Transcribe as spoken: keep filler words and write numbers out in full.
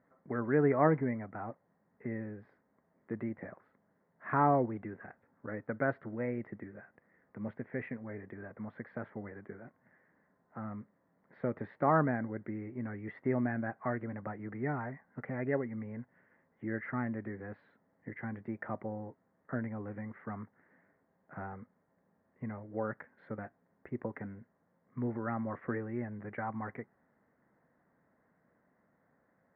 we're really arguing about is the details. How we do that, right? The best way to do that, the most efficient way to do that, the most successful way to do that. Um, so to Starman would be, you know, you steelman that argument about U B I. Okay, I get what you mean. You're trying to do this. You're trying to decouple earning a living from, um, you know, work so that people can move around more freely and the job market